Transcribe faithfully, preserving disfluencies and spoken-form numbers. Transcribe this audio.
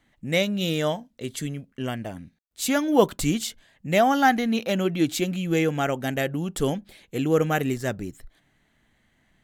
ne ng'iyo e chuny London. Chieng' wuok tich, ne olandi ni en odiechieng' yweyo mar oganda duto e luor mar Elizabeth.